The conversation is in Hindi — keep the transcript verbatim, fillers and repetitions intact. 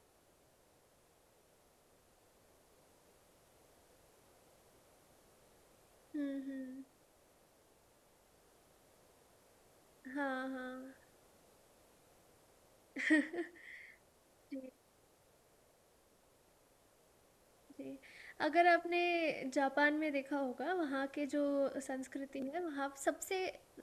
हुँ, हुँ। हाँ, हाँ। जी। जी। अगर आपने जापान में देखा होगा वहाँ के जो संस्कृति है वहाँ सबसे